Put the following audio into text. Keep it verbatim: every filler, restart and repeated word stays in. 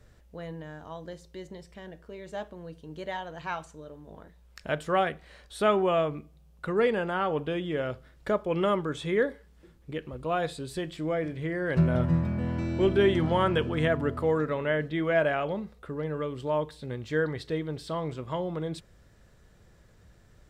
when uh, all this business kind of clears up and we can get out of the house a little more. That's right. So um, Karina and I will do you a couple numbers here. Get my glasses situated here, and uh, we'll do you one that we have recorded on our duet album, Karina Rose Logston and Jeremy Stevens, Songs of Home and Inspiration.